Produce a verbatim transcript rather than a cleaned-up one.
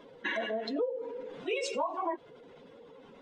Please welcome our